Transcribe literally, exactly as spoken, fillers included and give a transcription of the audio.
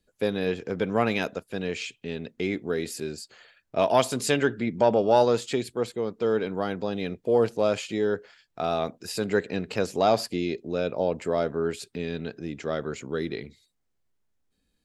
finish have been running at the finish in eight races. Uh, Austin Cindric beat Bubba Wallace, Chase Briscoe in third, and Ryan Blaney in fourth last year. Uh, Cindric and Keselowski led all drivers in the drivers' rating.